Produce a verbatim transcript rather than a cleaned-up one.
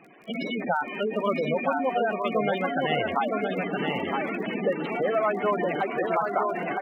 いちいかというところで残りのからことになりましたね。はい、となりましたね。平和湾通りに入ってしまった。